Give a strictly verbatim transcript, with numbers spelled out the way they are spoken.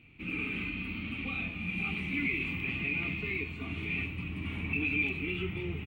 But I'm serious, man, and I'll tell you something, man. It was the most miserable